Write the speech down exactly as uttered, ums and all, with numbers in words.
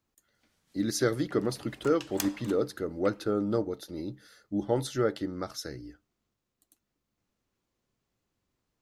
Il servit comme instructeur pour des pilotes comme Walter Nowotny ou Hans-Joachim Marseille.